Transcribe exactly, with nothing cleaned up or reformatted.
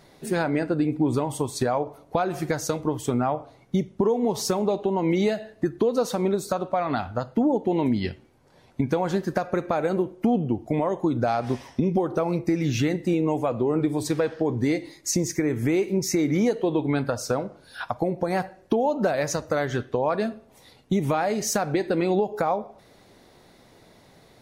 Ferramenta de inclusão social, qualificação profissional e promoção da autonomia de todas as famílias do Estado do Paraná, da tua autonomia. Então a gente está preparando tudo com o maior cuidado, um portal inteligente e inovador, onde você vai poder se inscrever, inserir a tua documentação, acompanhar toda essa trajetória e vai saber também o local